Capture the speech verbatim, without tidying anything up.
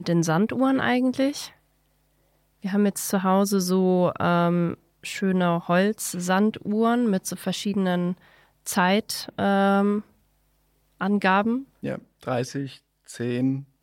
den Sanduhren eigentlich. Wir haben jetzt zu Hause so ähm, schöne Holz-Sanduhren mit so verschiedenen Zeitangaben. Ähm, ja, dreißig, zehn,